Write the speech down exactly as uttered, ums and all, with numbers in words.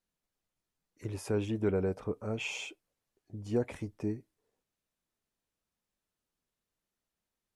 Il s'agit de la lettre H diacritée.